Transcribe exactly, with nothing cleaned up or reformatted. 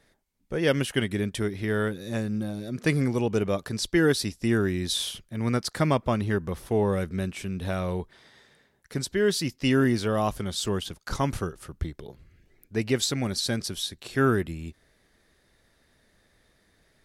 But yeah, I'm just going to get into it here, and uh, I'm thinking a little bit about conspiracy theories, and when that's come up on here before, I've mentioned how conspiracy theories are often a source of comfort for people. They give someone a sense of security.